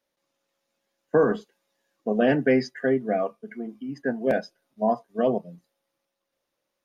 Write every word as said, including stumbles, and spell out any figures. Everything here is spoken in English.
First, the land-based trade route between east and west lost relevance.